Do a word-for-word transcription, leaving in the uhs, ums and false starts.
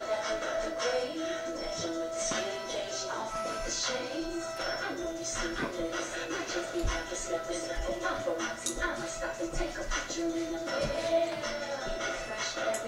Stop and take a picture in the mirror.